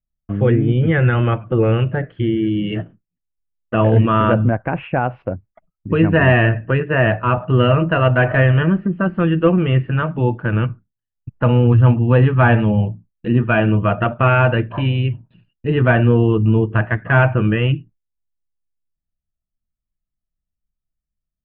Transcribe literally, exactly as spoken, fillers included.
folhinha, né? Uma planta que dá É, se fizesse uma. minha cachaça de Pois jambu. é, pois é. A planta, ela dá aquela mesma sensação de dormência na boca, né? Então o jambu ele vai no, ele vai no vatapá daqui, ele vai no, no tacacá também.